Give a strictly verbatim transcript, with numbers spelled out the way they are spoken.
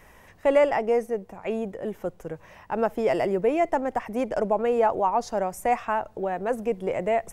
خلال أجازة عيد الفطر. أما في القليوبية تم تحديد أربعمائة وعشرة ساحة ومسجد لأداء